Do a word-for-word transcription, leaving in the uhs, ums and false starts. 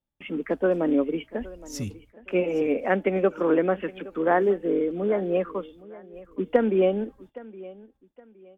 sindicato de maniobristas, sí, que han tenido problemas estructurales de muy añejos y también